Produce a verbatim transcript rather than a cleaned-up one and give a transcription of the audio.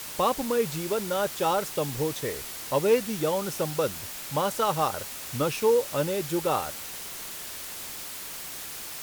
પાપમય જીવનના ચાર સ્તંભો છે, અવૈધ યૌન સંબંધ, માંસાહાર, નશો અને જુગાર.